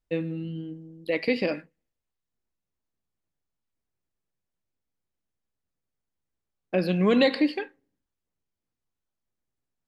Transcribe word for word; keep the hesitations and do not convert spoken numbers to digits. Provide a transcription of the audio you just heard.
In der Küche. Also nur in der Küche?